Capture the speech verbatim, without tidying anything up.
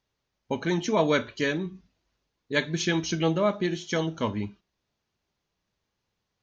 Pokręciła łebkiem, jakby się przyglądała pierścionkowi.